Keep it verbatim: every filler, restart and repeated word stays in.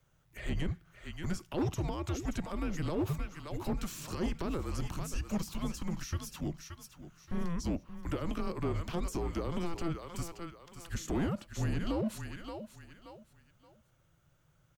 hängen und ist automatisch mit dem anderen gelaufen und konnte frei ballern. Also im Prinzip wurdest du dann zu einem Geschützturm. Mhm. So, und der andere, oder ein Panzer, und der andere hat halt das, das gesteuert, wo er hinlauft.